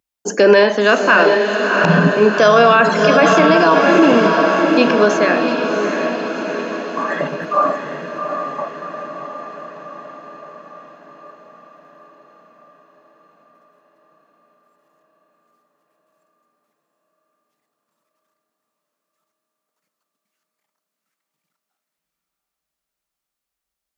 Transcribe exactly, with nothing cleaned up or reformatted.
música, né? Você já sabe. Então eu acho que vai ser legal pra mim. O que, que você acha?